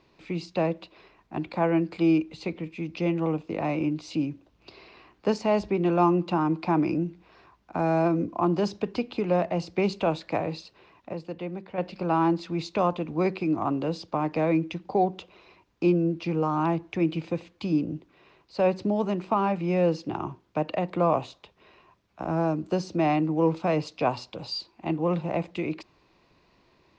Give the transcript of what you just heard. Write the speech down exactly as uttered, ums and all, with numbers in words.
Free State and currently Secretary General of the A N C. This has been a long time coming. Um, on this particular asbestos case, as the Democratic Alliance, we started working on this by going to court in July twenty fifteen. So it's more than five years now, but at last, uh, this man will face justice and will have to